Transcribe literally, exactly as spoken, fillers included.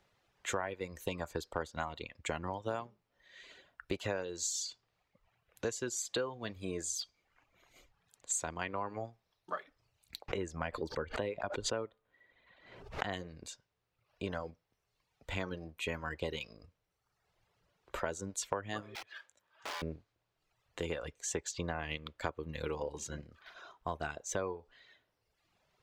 driving thing of his personality in general, though, because this is still when he's semi-normal. Right. Is Michael's birthday episode. And, you know, Pam and Jim are getting presents for him. Right. And they get like sixty-nine cup of noodles and all that. So